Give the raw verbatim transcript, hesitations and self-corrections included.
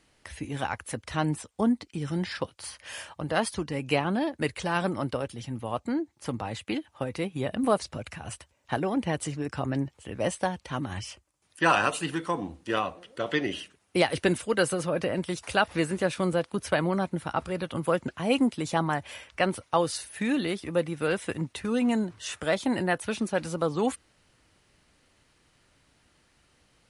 für ihre Akzeptanz und ihren Schutz. Und das tut er gerne mit klaren und deutlichen Worten, zum Beispiel heute hier im Wolfspodcast. Hallo und herzlich willkommen, Silvester Tamasch. Ja, herzlich willkommen. Ja, da bin ich. Ja, ich bin froh, dass das heute endlich klappt. Wir sind ja schon seit gut zwei Monaten verabredet und wollten eigentlich ja mal ganz ausführlich über die Wölfe in Thüringen sprechen. In der Zwischenzeit ist aber so